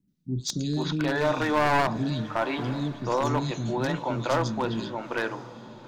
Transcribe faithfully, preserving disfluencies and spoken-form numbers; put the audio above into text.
Busqué de arriba abajo, cariño, todo lo que pude encontrar fue su sombrero.